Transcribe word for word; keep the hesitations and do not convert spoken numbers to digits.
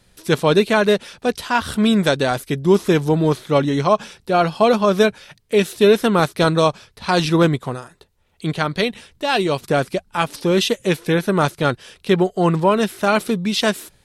استفاده کرده و تخمین زده است که دو سوم استرالیایی‌ها در حال حاضر استرس مسکن را تجربه می‌کنند. این کمپین دریافته است که افزایش استرس مسکن که به عنوان صرف بیش از